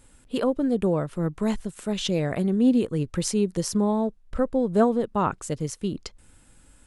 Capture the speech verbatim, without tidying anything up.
He opened the door for a breath of fresh air and immediately perceived the small, purple velvet box at his feet.